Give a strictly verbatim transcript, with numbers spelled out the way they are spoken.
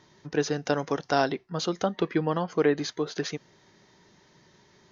presentano portali, ma soltanto più monofore disposte simmetricamente.